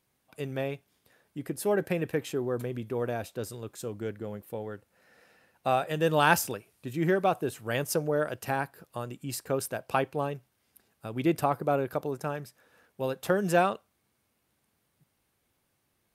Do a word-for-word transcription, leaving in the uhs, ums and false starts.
in May, you could sort of paint a picture where maybe DoorDash doesn't look so good going forward. Uh, and then lastly, did you hear about this ransomware attack on the East Coast, that pipeline? Uh, we did talk about it a couple of times. Well, it turns out